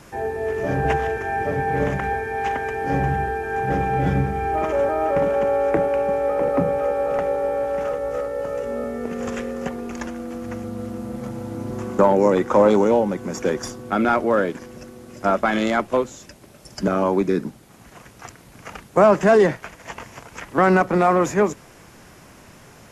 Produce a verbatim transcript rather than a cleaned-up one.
Don't worry, Corey. We all make mistakes. I'm not worried. Uh, find any outposts? No, we didn't. Well, I'll tell you, running up and down those hills